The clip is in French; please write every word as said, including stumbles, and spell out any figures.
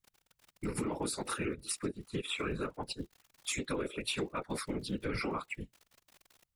Nous voulons recentrer le dispositif sur les apprentis, suite aux réflexions approfondies de Jean Arthuis.